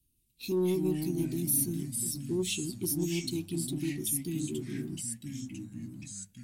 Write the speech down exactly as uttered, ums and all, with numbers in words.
However, Canada's exposure is now taken to be the standard view.